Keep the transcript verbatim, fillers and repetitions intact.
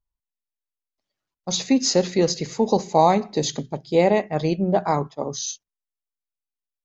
As fytser fielst dy fûgelfrei tusken parkearre en ridende auto's.